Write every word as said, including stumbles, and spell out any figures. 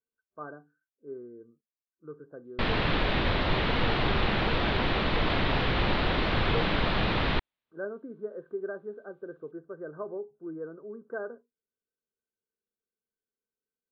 para eh, los estallidos de... La noticia es que gracias al telescopio espacial Hubble pudieron ubicar